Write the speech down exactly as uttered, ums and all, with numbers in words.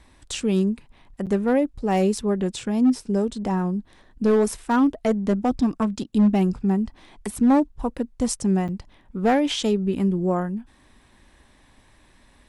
shrink. At the very place where the train slowed down, there was found at the bottom of the embankment a small pocket testament, very shabby and worn.